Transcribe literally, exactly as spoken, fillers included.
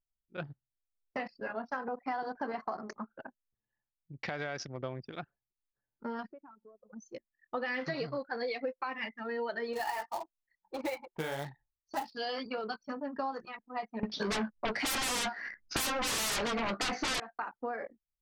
那确实，我上周开了个特别好的盲盒，你开出来什么东西了？嗯，非常多东西。我感觉这以后可能也会发展成为我的一个爱好，因为对，确实有的评分高的店铺还挺值的。我开了三个那种带馅儿的法普洱，